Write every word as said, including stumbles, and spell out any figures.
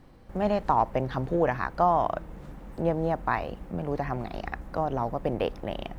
ไม่ได้ตอบเป็นคำพูดอะค่ะก็เงียบๆไปไม่รู้จะทำไงอะก็เราก็เป็นเด็กเนี่ย